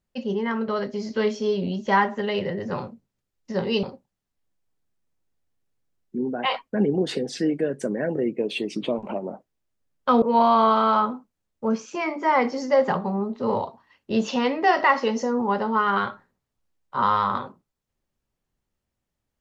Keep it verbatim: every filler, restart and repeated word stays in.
体力那么多的，就是做一些瑜伽之类的这种这种运动。明白。那你目前是一个怎么样的一个学习状态呢？呃，我我现在就是在找工作。以前的大学生活的话，啊、